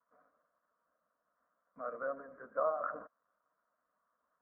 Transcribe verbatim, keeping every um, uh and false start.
maar wel in de dagen